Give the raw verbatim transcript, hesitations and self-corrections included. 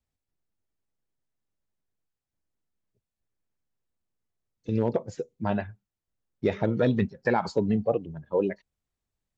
الموضوع بس، ما انا يا حبيب قلبي انت بتلعب قصاد مين برضه؟ ما انا هقول لك.